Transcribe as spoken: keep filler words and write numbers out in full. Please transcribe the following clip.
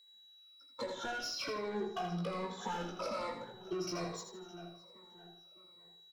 The first rule of dogfight camp is let's